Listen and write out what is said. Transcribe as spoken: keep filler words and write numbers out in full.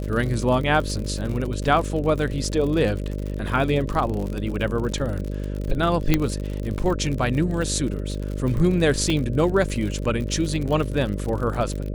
During his long absence, and when it was doubtful whether he still lived, and highly improbable that he would ever return, Penelope was importuned by numerous suitors, from whom there seemed no refuge but in choosing one of them for her husband.